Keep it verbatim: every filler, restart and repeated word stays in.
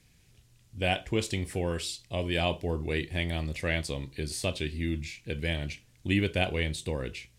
that twisting force of the outboard weight hanging on the transom is such a huge advantage. Leave it that way in storage.